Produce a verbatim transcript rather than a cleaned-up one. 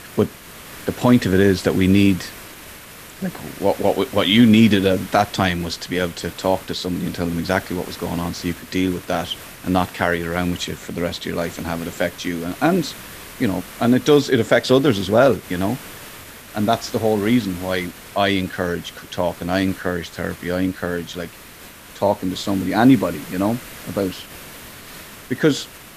but the point of it is that we need, like what what what you needed at that time was to be able to talk to somebody and tell them exactly what was going on, so you could deal with that and not carry it around with you for the rest of your life and have it affect you. And, and you know, and it does, it affects others as well, you know. And that's the whole reason why I encourage talking, I encourage therapy, I encourage like talking to somebody, anybody, you know, about, because